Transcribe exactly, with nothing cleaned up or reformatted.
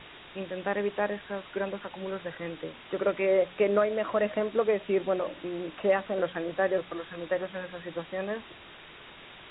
intentar evitar esos grandes acúmulos de gente. Yo creo que, que no hay mejor ejemplo que decir, bueno, ¿qué hacen los sanitarios? Por los sanitarios en esas situaciones